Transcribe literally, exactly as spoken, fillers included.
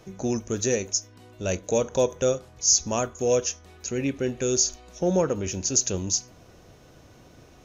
cool projects like quadcopter, smartwatch, three D printers, home automation systems,